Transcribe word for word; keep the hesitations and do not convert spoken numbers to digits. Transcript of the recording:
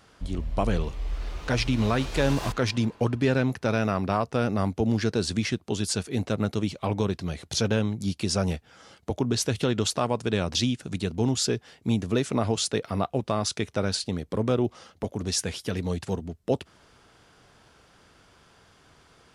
Díl bavil. Každým lajkem a každým odběrem, které nám dáte, nám pomůžete zvýšit pozice v internetových algoritmech. Předem díky za ně. Pokud byste chtěli dostávat videa dřív, vidět bonusy, mít vliv na hosty a na otázky, které s nimi proberu, pokud byste chtěli moji tvorbu pod